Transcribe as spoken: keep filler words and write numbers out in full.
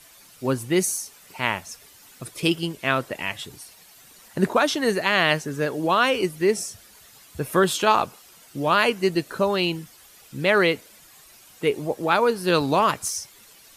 was this task of taking out the ashes. And the question is asked is that why is this the first job? Why did the Kohen merit, they, why was there lots